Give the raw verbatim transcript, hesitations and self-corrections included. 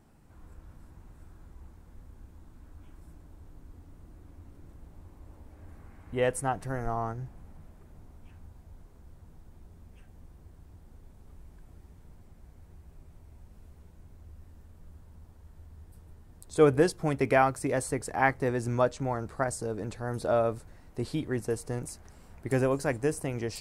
Yeah, it's not turning on. So at this point, the Galaxy S six Active is much more impressive in terms of the heat resistance, because it looks like this thing just